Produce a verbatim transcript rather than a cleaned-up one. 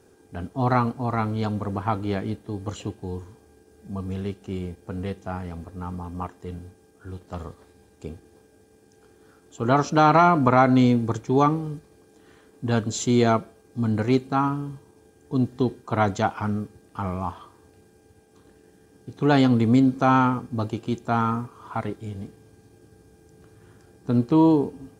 Dan orang-orang yang berbahagia itu bersyukur memiliki pendeta yang bernama Martin Luther King. Saudara-saudara berani berjuang dan siap menderita untuk kerajaan Allah. Itulah yang diminta bagi kita hari ini. Tentu